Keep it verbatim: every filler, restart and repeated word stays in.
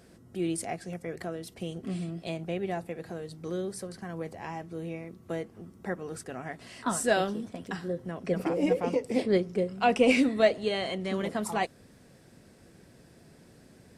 Beauty's actually her favorite color is pink, mm-hmm. and Baby Doll's favorite color is blue. So it's kind of weird that I have blue hair, but purple looks good on her. Oh, so thank you, thank you. Blue. Uh, no, good no problem, no problem. Good, good. Okay, but yeah, and then when it comes to like